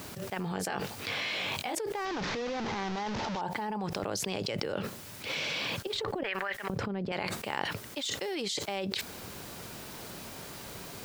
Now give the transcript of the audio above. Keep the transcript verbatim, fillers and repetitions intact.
jöttem haza. Ezután a férjem elment a Balkánra motorozni egyedül. És akkor én voltam otthon a gyerekkel. És ő is egy